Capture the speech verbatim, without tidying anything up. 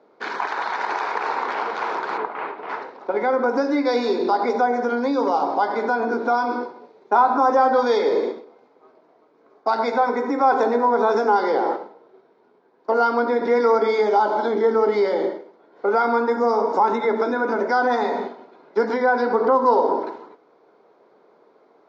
सरकार बदल दी गई, पाकिस्तान की तरह नहीं होगा। पाकिस्तान हिंदुस्तान साथ में आजाद हो गए। पाकिस्तान कितनी बार सैनिकों का शासन आ गया, प्रधानमंत्री जेल हो रही है, राष्ट्रपति जेल हो रही है, प्रधानमंत्री को फांसी के फंदे में लटका रहे हैं, जुल्फिकार अली भुट्टो को